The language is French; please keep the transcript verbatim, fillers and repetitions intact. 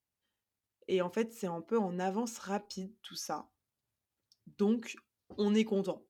Et en fait, c'est un peu en avance rapide tout ça. Donc, on est content.